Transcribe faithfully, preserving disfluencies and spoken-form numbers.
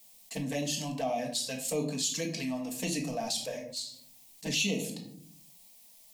conventional diets that focus strictly on the physical aspects, to shift.